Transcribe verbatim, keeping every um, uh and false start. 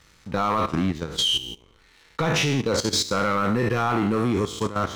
dávat lízat stůl. Kačinka se starala, nedáli nový hospodář